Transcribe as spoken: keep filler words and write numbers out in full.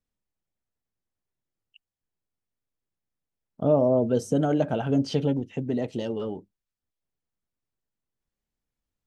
اه اه، بس انا اقول لك على حاجه، انت شكلك بتحب الاكل قوي قوي.